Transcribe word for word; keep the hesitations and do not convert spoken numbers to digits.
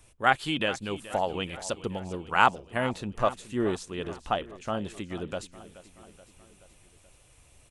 Rakheed has no following except among the rabble. Harrington puffed furiously at his pipe, trying to figure the best